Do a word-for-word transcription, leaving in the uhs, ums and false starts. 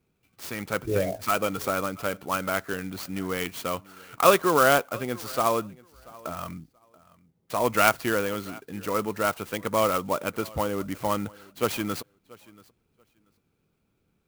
same type of yeah. thing, sideline to sideline type linebacker and just new age. So I like where we're at. I think it's a solid, um, solid draft here. I think it was an enjoyable draft to think about. I would, at this point, it would be fun, especially in this.